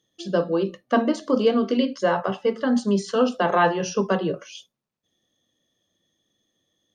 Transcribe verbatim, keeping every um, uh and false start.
grups de vuit també es podien utilitzar per fer transmissors de ràdio superiors.